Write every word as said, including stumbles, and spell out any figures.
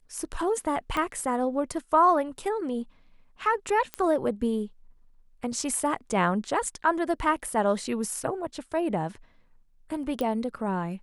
Suppose that pack saddle were to fall and kill me. How dreadful it would be!" And she sat down just under the pack saddle she was so much afraid of, and began to cry.